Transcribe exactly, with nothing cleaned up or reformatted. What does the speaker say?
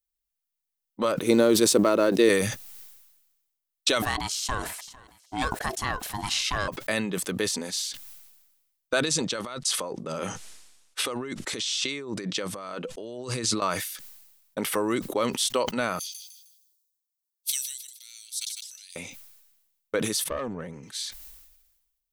But he knows it's a bad idea. Javad not cut out for the sharp end of the business. That isn't Javad's fault, though. Farouk has shielded Javad all his life, and Farouk won't stop now. But his phone rings.